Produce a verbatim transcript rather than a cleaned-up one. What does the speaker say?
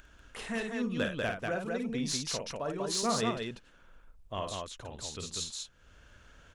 Can you let that ravening beast trot by your side? Asked Constance.